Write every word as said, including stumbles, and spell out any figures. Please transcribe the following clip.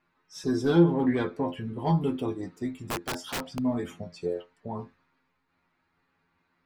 Ses œuvres lui apportent une grande notoriété qui dépasse rapidement les frontières.